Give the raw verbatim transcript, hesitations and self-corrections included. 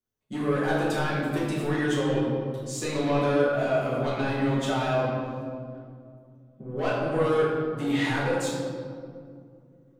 You were at the time fifty-four years old, single mother uh, of one nine-year-old child. What were the habits